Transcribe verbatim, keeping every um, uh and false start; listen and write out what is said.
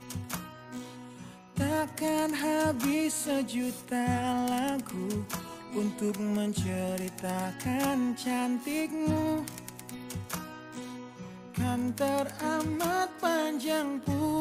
Takkan habis sejuta lagu untuk menceritakan cantikmu. Kan teramat panjang pun